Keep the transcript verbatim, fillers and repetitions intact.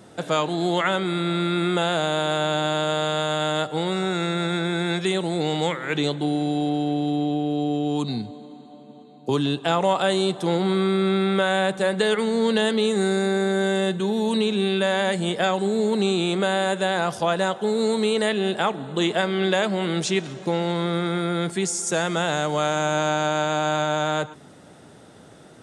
كفروا عما أنذروا معرضون قل أرأيتم ما تدعون من دون الله أروني ماذا خلقوا من الأرض أم لهم شرك في السماوات